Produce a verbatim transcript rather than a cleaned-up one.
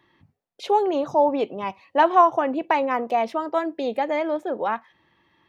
ช่วงนี้โควิดไง แล้วพอคนที่ไปงานแกช่วงต้นปีก็จะได้รู้สึกว่า